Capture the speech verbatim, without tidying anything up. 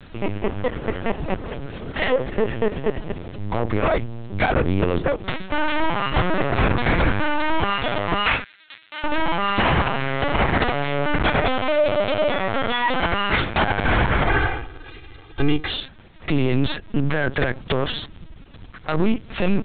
I'll be right. Gotta be yellow. Amics, clients de tractors, avui fem